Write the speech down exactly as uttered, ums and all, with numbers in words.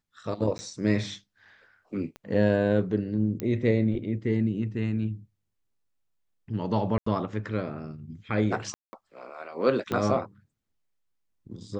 خلاص ماشي. آه بن... ايه تاني ايه تاني ايه تاني؟ الموضوع برضه على فكرة لا محير. صعب، انا بقول لك لا صعب. اه بالظبط.